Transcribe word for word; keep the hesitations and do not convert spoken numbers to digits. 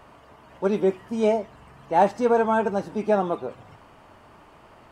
ഒരു വ്യക്തിയെ രാഷ്ട്രീയപരമായിട്ട് നശിപ്പിക്കാം നമുക്ക്.